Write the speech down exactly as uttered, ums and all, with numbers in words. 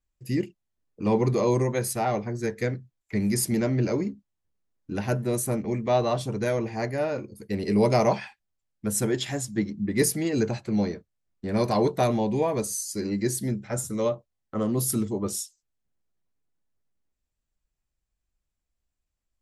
كتير، اللي هو برضو اول ربع ساعه ولا حاجه زي كام كان جسمي نمل قوي، لحد مثلا نقول بعد عشر دقايق ولا حاجه يعني الوجع راح، بس ما بقتش حاسس بج- بجسمي اللي تحت الميه. يعني انا اتعودت على الموضوع، بس الجسم حاسس ان هو انا النص اللي فوق بس.